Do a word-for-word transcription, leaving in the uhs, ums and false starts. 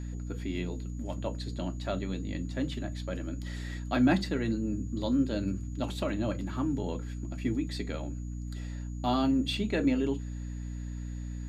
the field, what doctors don't tell you in the intention experiment. I met her in London, no, sorry, no, in Hamburg a few weeks ago, and she gave me a little